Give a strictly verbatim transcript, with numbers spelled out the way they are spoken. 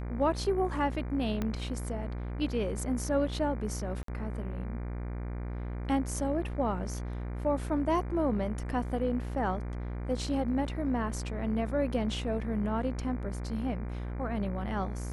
"What you will have it named," she said, "it is, and so it shall be so for Catherine." And so it was, for from that moment Catherine felt that she had met her master and never again showed her naughty tempers to him or anyone else.